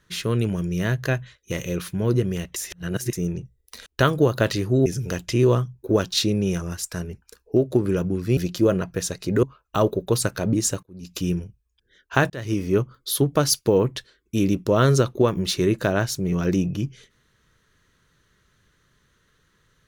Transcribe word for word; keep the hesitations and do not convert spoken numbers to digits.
mwishoni mwa miaka ya elfu moja mia tisa sitini. Tangu wakati huu zingatiwa kuwa chini ya wastani, huku vilabu vingi vikiwa na pesa kidogo au kukosa kabisa kujikimu. Hata hivyo, SuperSport ilipoanza kuwa mshirika rasmi wa ligi